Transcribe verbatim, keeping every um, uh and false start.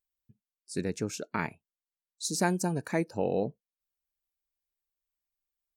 指的就是爱。十三章的开头，